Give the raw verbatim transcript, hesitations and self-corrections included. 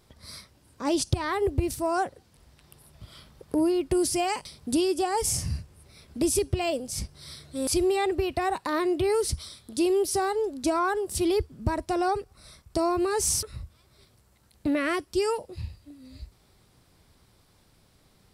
I stand before we to say Jesus disciplines, Simeon, Peter, Andrews, Jimson, John, Philip, Bartholomew, Thomas, Matthew,